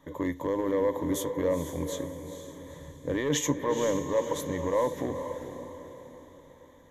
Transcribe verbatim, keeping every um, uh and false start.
koji koji obavlja ovako visoku javnu funkciju. Riješit ću problem zaposlenih u Raufu